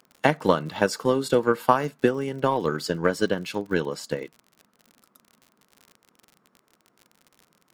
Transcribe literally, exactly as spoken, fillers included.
Eklund has closed over five billion dollars in residential real estate.